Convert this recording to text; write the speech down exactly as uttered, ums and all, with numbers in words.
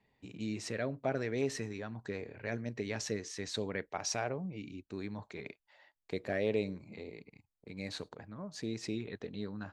Y, y será un par de veces, digamos, que realmente ya se, se sobrepasaron y, y tuvimos que, que caer en, eh, en eso, pues, ¿no? Sí, sí, he tenido unas